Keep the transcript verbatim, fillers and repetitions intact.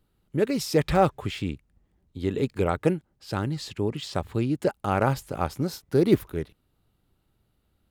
مےٚ گٔیۍ سیٹھاہ خوشی ییٚلہ أکۍ گراكن سانہِ سٹورٕچ صفٲیی تہٕ آرستہ آسنس تعریف کٔرۍ۔